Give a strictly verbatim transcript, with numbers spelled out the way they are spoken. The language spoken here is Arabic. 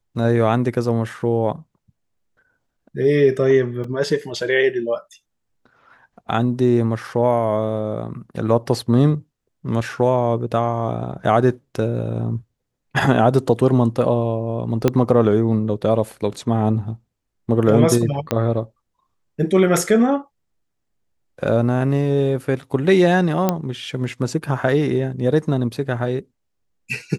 ايوه عندي كذا مشروع. ايه طيب، ماشي في مشاريع ايه دلوقتي؟ عندي مشروع آه، اللي هو التصميم. مشروع بتاع إعادة آه، إعادة تطوير منطقة منطقة مجرى العيون، لو تعرف، لو تسمع عنها. مجرى انا العيون دي في اسمع. القاهرة. انتوا اللي ماسكينها؟ أنا يعني في الكلية يعني اه مش مش ماسكها حقيقي، يعني يا ريتنا نمسكها حقيقي.